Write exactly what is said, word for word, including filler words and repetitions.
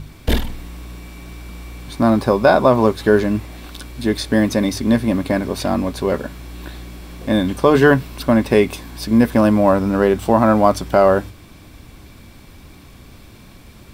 It's not until that level of excursion that you experience any significant mechanical sound whatsoever. In an enclosure, it's going to take significantly more than the rated four hundred watts of power